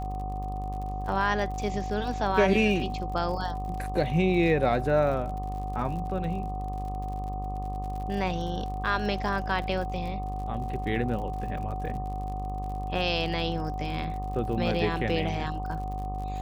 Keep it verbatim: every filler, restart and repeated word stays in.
सवाल अच्छे से सुनो, सवाल में भी कहीं छुपा हुआ है। कहीं ये राजा आम तो नहीं? नहीं, आम में कहाँ कांटे होते हैं? आम के पेड़ में होते हैं माते। ए नहीं होते हैं, तो तुमने मेरे यहाँ देखे पेड़ नहीं है है? आम का।